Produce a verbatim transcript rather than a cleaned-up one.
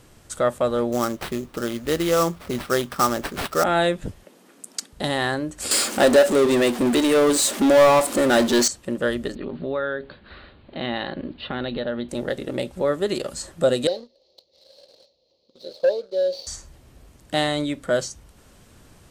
Scarfather one two three video. Please rate, comment, subscribe. And I definitely will be making videos more often. I just been very busy with work and trying to get everything ready to make more videos. But again, just hold this and you press